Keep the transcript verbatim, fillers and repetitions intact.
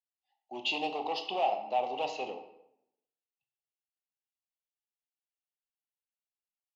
Gutxieneko kostua da ardura zero.